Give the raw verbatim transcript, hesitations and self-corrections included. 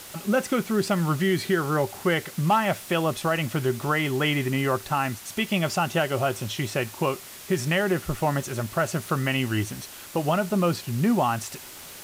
Let's go through some reviews here real quick. Maya Phillips, writing for the Gray Lady, the New York Times, speaking of Santiago Hudson, she said, quote, "His narrative performance is impressive for many reasons, but one of the most nuanced